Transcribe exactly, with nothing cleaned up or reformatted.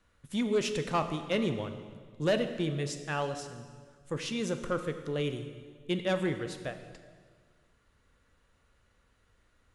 If you wish to copy anyone, let it be Miss Allison, for she is a perfect lady in every respect.